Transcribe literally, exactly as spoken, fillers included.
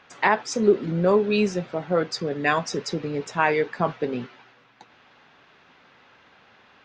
absolutely no reason for her to announce it to the entire company.